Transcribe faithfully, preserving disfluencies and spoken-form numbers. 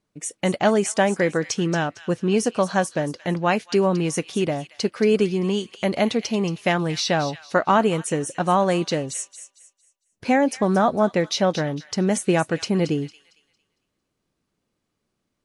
and Ellie Steingraber team up with musical husband and wife duo Musiquita to create a unique and entertaining family show for audiences of all ages. Parents will not want their children to miss the opportunity.